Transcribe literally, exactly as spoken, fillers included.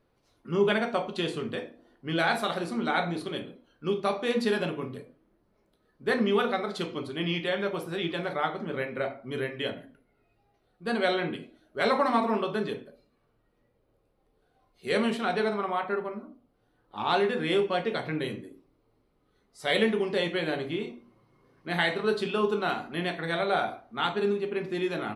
నువ్వు కనుక తప్పు చేస్తుంటే మీ లాయర్ సలహా తీసుకుని మీ లాయర్ని తీసుకుని వెళ్ళు. నువ్వు తప్పు ఏం చేయలేదు అనుకుంటే దెన్ మీ వాళ్ళకి అందరూ చెప్పొచ్చు, నేను ఈ టైం దాకా వస్తే ఈ టైం దాకా రాకపోతే మీరు రండి రా మీరు రండి అన్నట్టు. దెన్ వెళ్ళండి, వెళ్ళకుండా మాత్రం ఉండొద్దని చెప్పారు. హేమ విషయం అదే కదా మనం మాట్లాడుకున్నాం. ఆల్రెడీ రేవ్ పార్టీకి అటెండ్ అయింది, సైలెంట్గా ఉంటే అయిపోయేదానికి నేను హైదరాబాద్ చిల్ అవుతున్నా, నేను ఎక్కడికి వెళ్ళాలా, నా పేరు ఎందుకు చెప్పినట్టు తెలియదన్నా